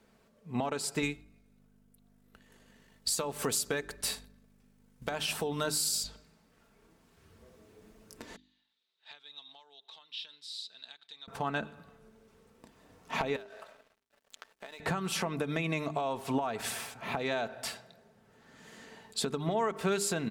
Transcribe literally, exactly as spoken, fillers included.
modesty, self-respect, bashfulness, having a moral conscience and acting upon it, hayat. And it comes from the meaning of life, hayat. So the more a person